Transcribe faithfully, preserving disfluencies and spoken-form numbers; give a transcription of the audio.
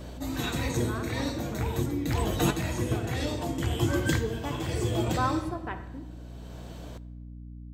ବାଉଁଶ କାଠି